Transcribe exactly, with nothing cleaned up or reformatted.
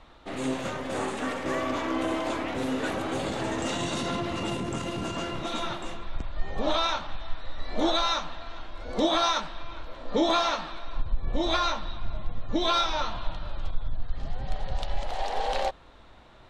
Hurra! Hurra! Hurra! Hurra! Hurra! Hurra!